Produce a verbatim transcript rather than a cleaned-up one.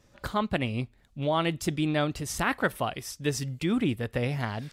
company wanted to be known to sacrifice this duty that they had